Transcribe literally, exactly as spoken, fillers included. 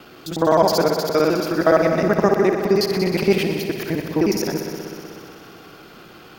were also those regarding inappropriate police communications between police and